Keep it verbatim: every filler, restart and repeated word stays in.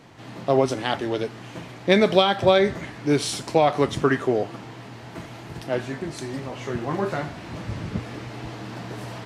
I wasn't happy with it. In the black light, this clock looks pretty cool. As you can see, I'll show you one more time.